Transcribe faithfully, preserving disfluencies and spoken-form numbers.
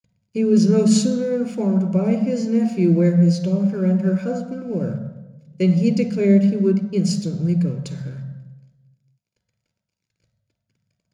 He was no sooner informed by his nephew where his daughter and her husband were, than he declared he would instantly go to her.